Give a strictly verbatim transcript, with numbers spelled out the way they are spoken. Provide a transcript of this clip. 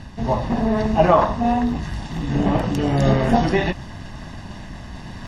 Bon. Alors, le, le, je vais...